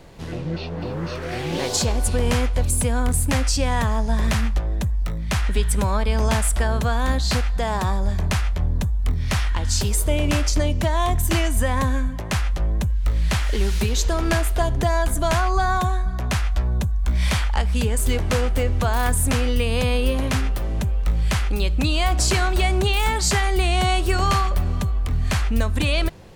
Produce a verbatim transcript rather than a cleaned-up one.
Начать бы это все сначала, ведь море ласково шептало о чистой, вечной, как слеза любви, что нас тогда звала. Ах, если был ты посмелее, нет, ни о чем я не жалею, но время